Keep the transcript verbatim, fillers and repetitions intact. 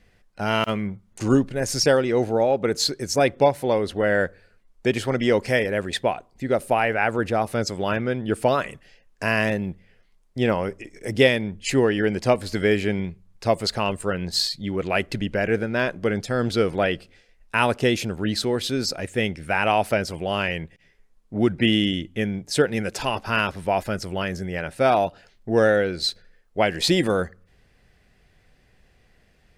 um, group necessarily overall, but it's it's like Buffalo's where they just want to be okay at every spot. If you got five average offensive linemen, you're fine. And, you know, again, sure, you're in the toughest division, toughest conference. You would like to be better than that. But in terms of like allocation of resources, I think that offensive line would be in certainly in the top half of offensive lines in the N F L, whereas wide receiver,